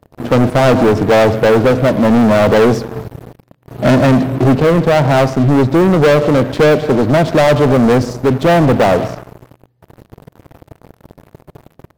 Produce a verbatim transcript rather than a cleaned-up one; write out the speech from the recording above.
twenty-five years ago, I suppose. That's not many nowadays. And, and he came into our house, and he was doing the work in a church that was much larger than this, that John does.